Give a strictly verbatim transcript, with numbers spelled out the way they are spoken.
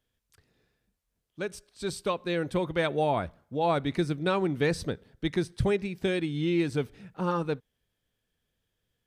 Let's just stop there and talk about why. Why? Because of no investment. Because twenty, thirty years of, ah, oh, the